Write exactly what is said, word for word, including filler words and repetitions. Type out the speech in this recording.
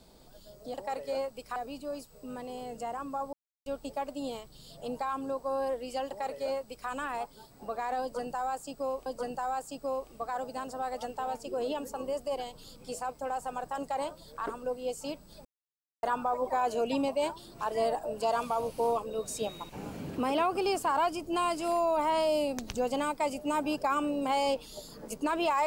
ये करके दिखा। अभी जो इस मैंने जयराम बाबू जो टिकट दिए हैं इनका हम लोग को रिजल्ट करके दिखाना है। बोकारो जनतावासी को जनतावासी को बोकारो विधानसभा के जनतावासी को यही हम संदेश दे रहे हैं कि सब थोड़ा समर्थन करें और हम लोग ये सीट जयराम बाबू का झोली में दें और जयराम बाबू को हम लोग सीएम बनाएं। महिलाओं के लिए सारा जितना जो है योजना का जितना भी काम है जितना भी आए